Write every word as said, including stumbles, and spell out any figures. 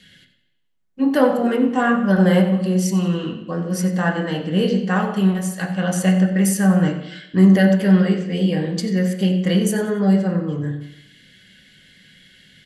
Então, comentava, né? Porque, assim, quando você está ali na igreja e tal, tem as- aquela certa pressão, né? No entanto, que eu noivei antes, eu fiquei três anos noiva, menina.